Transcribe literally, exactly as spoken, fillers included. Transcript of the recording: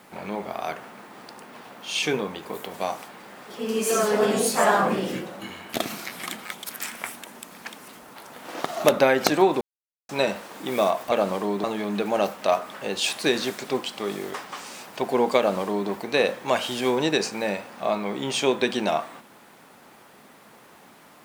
ものがある。主の御言葉。キリストに従い。まあ、第一労働ですね。今からの朗読を読んでもらった出エジプト記というところからの朗読で、まあ、非常にですねあの印象的な